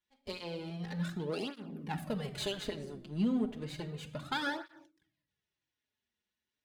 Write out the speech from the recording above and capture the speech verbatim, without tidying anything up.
אנחנו רואים דווקא בהקשר של זוגיות ושל משפחה,